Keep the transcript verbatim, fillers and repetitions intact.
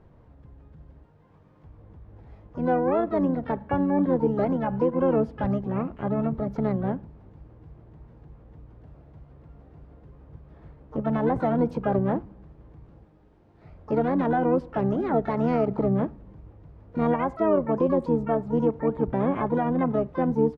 இந்த ஓரத்தை நீங்கள் கட் பண்ணணுன்றது இல்லை, நீங்கள் அப்படியே கூட ரோஸ்ட் பண்ணிக்கலாம், அது ஒன்றும் பிரச்சனை இல்லை. இப்போ நல்லா செவந்துச்சு பாருங்கள். இதை மாதிரி நல்லா ரோஸ்ட் பண்ணி அதை தனியாக எடுத்துருங்க. நான் லாஸ்ட்டாக ஒரு பொட்டேட்டோ சீஸ் பால்ஸ் வீடியோ போட்டிருப்பேன், அதில் வந்து நான் பிரெட் க்ரம்ஸ் யூஸ்